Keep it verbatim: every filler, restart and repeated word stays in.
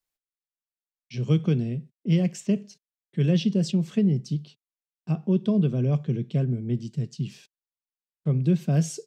Je reconnais et accepte que l'agitation frénétique a autant de valeur que le calme méditatif. Comme deux faces